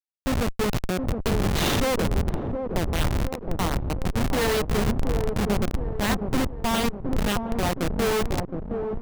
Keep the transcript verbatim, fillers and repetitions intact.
Short